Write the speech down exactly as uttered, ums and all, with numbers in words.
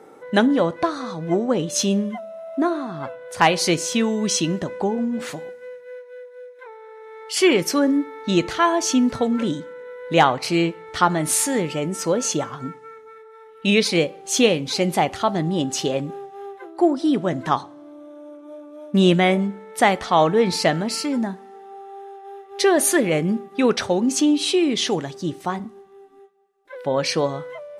能有大无畏心，那才是修行的功夫。世尊以他心通力，了知他们四人所想，于是现身在他们面前，故意问道：你们在讨论什么事呢？这四人又重新叙述了一番。佛说：